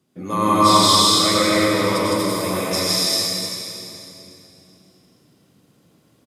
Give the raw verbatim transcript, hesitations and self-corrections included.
Mars.